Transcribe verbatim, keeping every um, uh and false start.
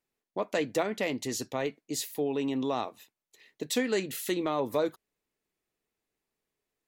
What they don't anticipate is falling in love. The two lead female vocalists